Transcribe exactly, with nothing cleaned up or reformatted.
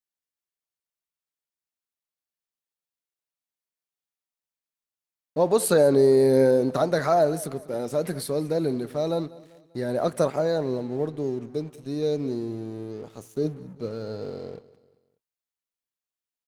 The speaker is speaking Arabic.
هو بص يعني، انت عندك حق. انا لسه كنت انا سألتك السؤال ده لان فعلا يعني اكتر حاجه انا لما برضو البنت دي يعني حسيت ب